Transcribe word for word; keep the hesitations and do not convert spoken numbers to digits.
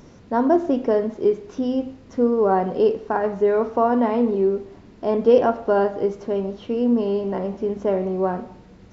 number sequence is T two one eight five zero four nine U and date of birth is twenty three May nineteen seventy one